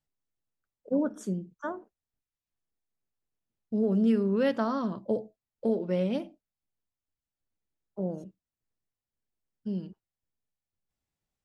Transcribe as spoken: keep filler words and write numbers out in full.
오, 진짜? 오, 언니 의외다. 어, 어, 왜? 어, 응.